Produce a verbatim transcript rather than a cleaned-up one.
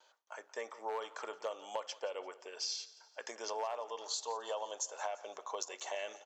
I think Roy could have done much better with this. I think there's a lot of little story elements that happen because they can.